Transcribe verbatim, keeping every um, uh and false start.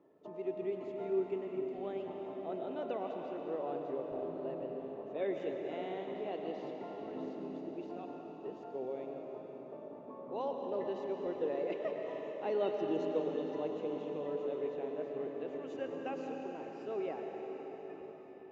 Video today, in this video we're gonna be playing on another awesome server on zero point eleven version, and yeah, this seems to be stopped. Discoing. Well, no disco for today. I love to disco and just like change colors every time. That's that's that's super nice. So yeah.